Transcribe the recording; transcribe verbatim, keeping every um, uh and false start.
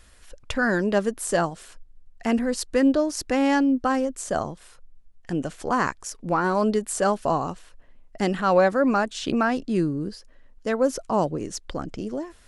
turned of itself, and her spindle span by itself, and the flax wound itself off, and however much she might use, there was always plenty left.